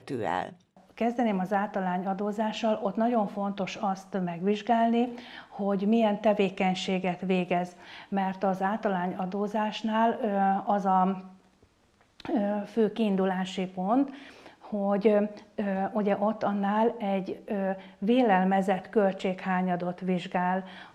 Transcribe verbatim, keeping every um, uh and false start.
tű el. Kezdeném az általány adózással, ott nagyon fontos azt megvizsgálni, hogy milyen tevékenységet végez, mert az általány adózásnál az a fő kiindulási pont, hogy ugye ott annál egy vélelmezett költséghányadot vizsgál